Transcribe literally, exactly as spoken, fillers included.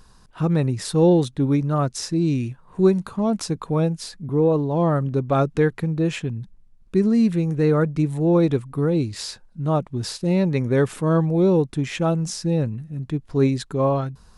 How many souls do we not see who in consequence grow alarmed about their condition, believing they are devoid of grace, notwithstanding their firm will to shun sin and to please God?